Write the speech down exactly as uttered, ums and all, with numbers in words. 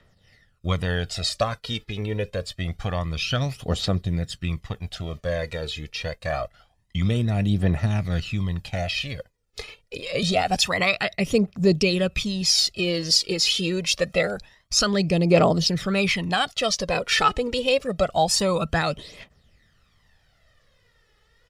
Whether it's a stock keeping unit that's being put on the shelf or something that's being put into a bag as you check out. You may not even have a human cashier. Yeah, that's right. I, I think the data piece is is huge, that they're suddenly going to get all this information, not just about shopping behavior, but also about